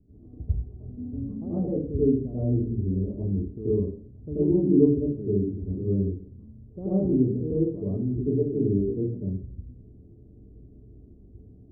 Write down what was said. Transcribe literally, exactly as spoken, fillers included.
I had three stages here on this tour, so we'll be looking at three different routes. Starting with the first one, which was at the rear section.